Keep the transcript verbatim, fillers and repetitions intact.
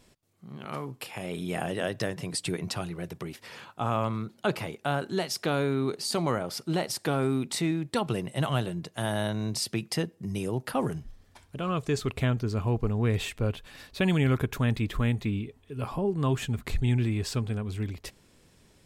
Okay, yeah, I, I don't think Stuart entirely read the brief. Um, okay, uh, let's go somewhere else. Let's go to Dublin in Ireland and speak to Neil Curran. I don't know if this would count as a hope and a wish, but certainly when you look at twenty twenty, the whole notion of community is something that was really... T-